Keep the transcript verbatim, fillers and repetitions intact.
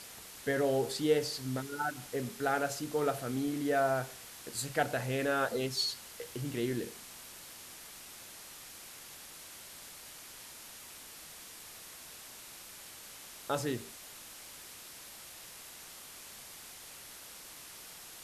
Pero si es más en plan así con la familia, entonces Cartagena es, es increíble. Ah, sí.